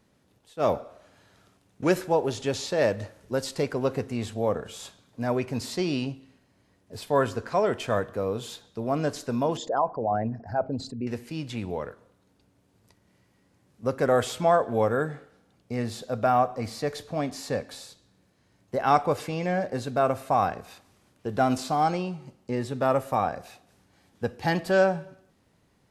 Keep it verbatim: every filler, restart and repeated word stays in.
So, with what was just said, let's take a look at these waters. Now we can see, as far as the color chart goes, the one that's the most alkaline happens to be the Fiji water. Look at our smart water is about a six point six. The Aquafina is about a five. The Dasani is about a five. The Penta